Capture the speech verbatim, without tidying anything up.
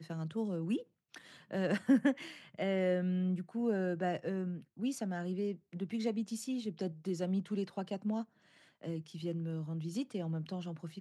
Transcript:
faire un tour, heu, oui. Heu, hem, du coup, heu, bah, hem, oui, ça m'est arrivé depuis que j'habite ici, j'ai peut-être des amis tous les trois quatre mois, heu, qui viennent me rendre visite et en même temps, j'en profite